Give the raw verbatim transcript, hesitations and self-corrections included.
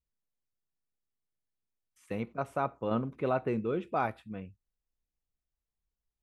Sem passar pano, porque lá tem dois Batman.